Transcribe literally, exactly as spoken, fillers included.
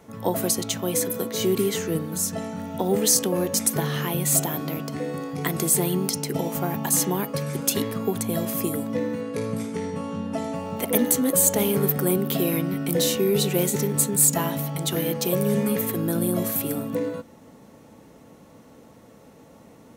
offers a choice of luxurious rooms, all restored to the highest standard and designed to offer a smart boutique hotel feel. The intimate style of Glencairn ensures residents and staff enjoy a genuinely familial feel.